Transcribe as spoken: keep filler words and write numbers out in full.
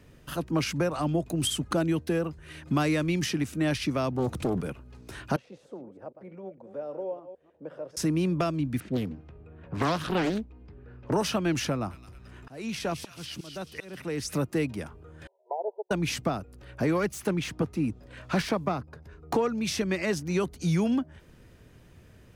תחת משבר עמוק ומסוכן יותר מהימים שלפני השבעה באוקטובר. השיסוי, הפילוג והרוע מכרסמים בה מבפנים. ואחראי, ראש הממשלה, האיש שהפך השמדת ערך לאסטרטגיה, מערכת המשפט, היועצת המשפטית, השב"כ, כל מי שמעז להיות איום